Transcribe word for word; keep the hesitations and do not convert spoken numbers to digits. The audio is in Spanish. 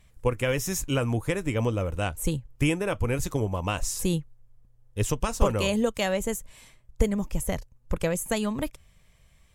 Porque a veces las mujeres, digamos la verdad, sí. tienden a ponerse como mamás. Sí. ¿Eso pasa Porque o no? Porque es lo que a veces tenemos que hacer. Porque a veces hay hombres